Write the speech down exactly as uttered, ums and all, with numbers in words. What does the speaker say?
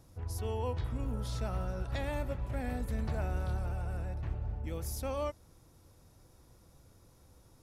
So crucial, ever present God. You're so